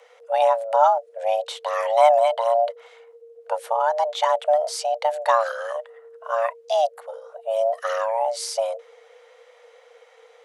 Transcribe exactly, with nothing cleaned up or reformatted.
We have both reached our limit, and before the judgment seat of God are equal in our sin.